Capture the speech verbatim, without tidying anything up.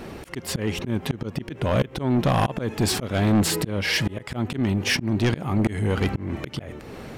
gezeichnet über die Bedeutung der Arbeit des Vereins, der schwerkranke Menschen und ihre Angehörigen begleitet.